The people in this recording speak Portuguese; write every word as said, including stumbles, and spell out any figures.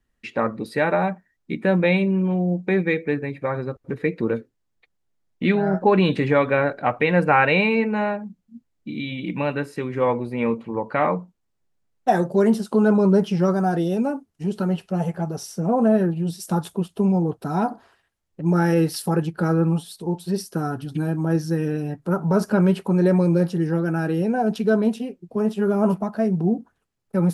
estado do Ceará e também no P V, Presidente Vargas da Prefeitura. E o Ah, Corinthians joga apenas na Arena e manda seus jogos em outro local. é, o Corinthians, quando é mandante, joga na Arena, justamente para arrecadação, né? Os estádios costumam lotar, mas fora de casa nos outros estádios, né? Mas é, pra- basicamente, quando ele é mandante, ele joga na Arena. Antigamente, o Corinthians jogava no Pacaembu, que é um